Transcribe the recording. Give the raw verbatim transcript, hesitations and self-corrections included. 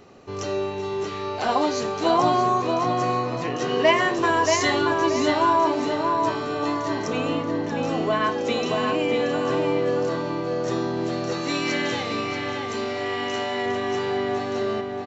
I was supposed to let myself go. We know I feel